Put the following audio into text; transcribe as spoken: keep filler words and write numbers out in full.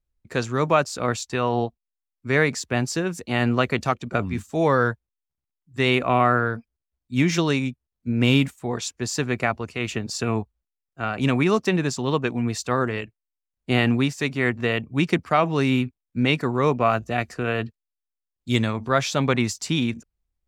because robots are still very expensive. And like I talked about mm. before, they are usually made for specific applications. So, uh, you know, we looked into this a little bit when we started, and we figured that we could probably make a robot that could, you know, brush somebody's teeth